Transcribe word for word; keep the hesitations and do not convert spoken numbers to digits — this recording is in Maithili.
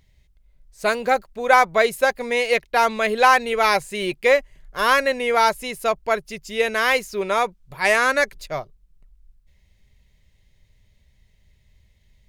सङ्घक पूरा बैसकमे एकटा महिला निवासीक आन निवासीसभ पर चिचियेनाइ सुनब भयानक छल।